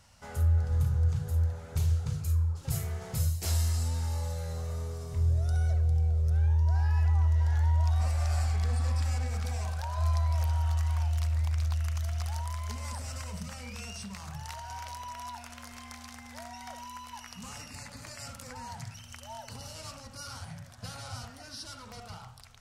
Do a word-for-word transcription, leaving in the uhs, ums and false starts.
毎回